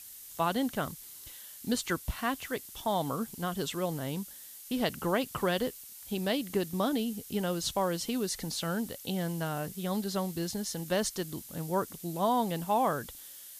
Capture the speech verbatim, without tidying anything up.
Spot income. Mister Patrick Palmer, not his real name, he had great credit. He made good money, you know, as far as he was concerned, and uh, he owned his own business, invested and worked long and hard